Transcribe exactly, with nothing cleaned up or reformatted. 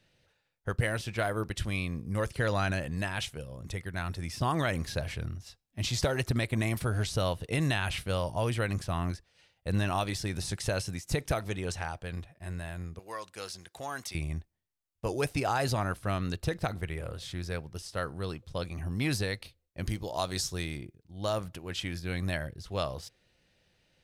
Her parents would drive her between North Carolina and Nashville and take her down to these songwriting sessions. And she started to make a name for herself in Nashville, always writing songs. And then obviously the success of these TikTok videos happened, and then the world goes into quarantine. But with the eyes on her from the TikTok videos, she was able to start really plugging her music, and people obviously loved what she was doing there as well.